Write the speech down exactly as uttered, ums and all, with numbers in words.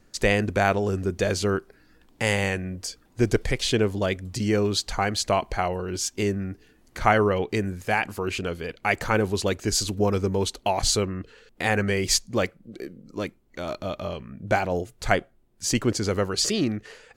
stand battle in the desert and the depiction of like Dio's time stop powers in Cairo in that version of it, I kind of was like, this is one of the most awesome anime like like uh, uh, um, battle type sequences I've ever seen.